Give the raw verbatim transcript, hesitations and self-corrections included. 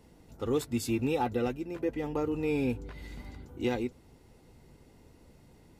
Terus di sini ada lagi nih Beb yang baru nih, yaitu